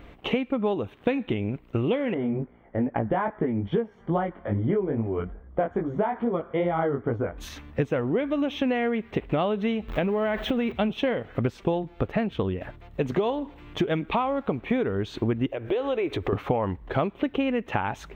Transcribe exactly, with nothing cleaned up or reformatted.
capable of thinking, learning, and adapting just like a human would. That's exactly what A I represents. It's a revolutionary technology, and we're actually unsure of its full potential yet. Its goal? To empower computers with the ability to perform complicated tasks